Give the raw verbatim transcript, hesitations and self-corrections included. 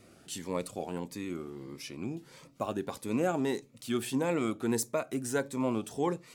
qui vont être orientés euh, chez nous par des partenaires, mais qui au final euh, connaissent pas exactement notre rôle